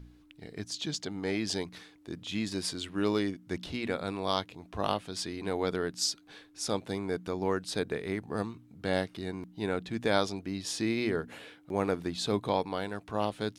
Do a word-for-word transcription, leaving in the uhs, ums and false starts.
It's just amazing that Jesus is really the key to unlocking prophecy. You know, whether it's something that the Lord said to Abram back in, you know, two thousand B C or one of the so-called minor prophets